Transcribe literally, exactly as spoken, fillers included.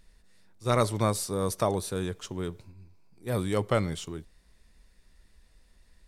Зараз у нас сталося, якщо ви, я, я впевнений, що ви